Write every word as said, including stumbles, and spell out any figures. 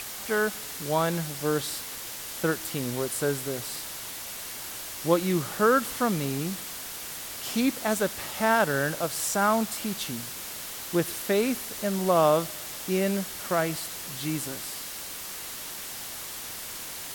chapter one, verse thirteen, where it says this: "What you heard from me, keep as a pattern of sound teaching, with faith and love in Christ Jesus."